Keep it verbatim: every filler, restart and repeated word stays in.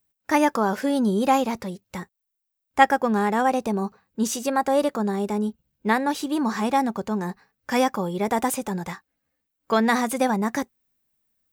かや子は不意にイライラと言った。貴子が現れても西島とエリコの間に何のひびも入らぬことがかや子を苛立たせたのだ。こんなはずではなかった。